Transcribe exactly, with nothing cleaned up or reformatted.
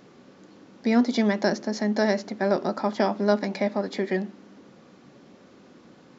Beyond teaching methods the centre has developed a culture of love and care for the children